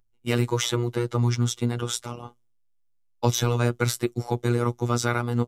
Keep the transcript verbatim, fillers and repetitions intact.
jelikož se mu této možnosti nedostalo. Ocelové prsty uchopily Rockova za rameno